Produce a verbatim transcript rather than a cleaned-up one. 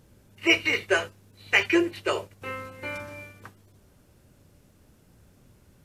This is the second stop.